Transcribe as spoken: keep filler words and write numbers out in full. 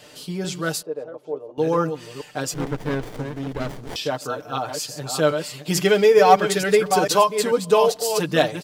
he is rested and before the Lord as he prepares to lead us and shepherd us. And so he's given me the opportunity to talk to adults today.